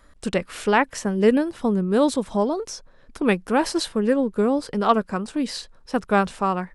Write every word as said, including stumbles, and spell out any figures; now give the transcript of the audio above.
to take flax and linen from the mills of Holland, to make dresses for little girls in other countries, said grandfather.